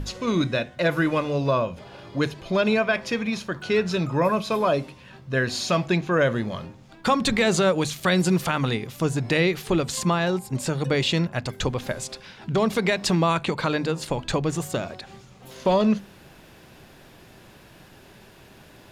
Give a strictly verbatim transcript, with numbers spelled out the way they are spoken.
It's food that everyone will love. With plenty of activities for kids and grown-ups alike, there's something for everyone. Come together with friends and family for the day full of smiles and celebration at Oktoberfest. Don't forget to mark your calendars for October the third. Fun,